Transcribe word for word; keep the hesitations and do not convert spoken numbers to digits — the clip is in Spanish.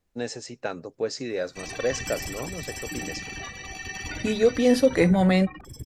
necesitando pues ideas más frescas, ¿no? No sé qué opines. Y yo pienso que es momento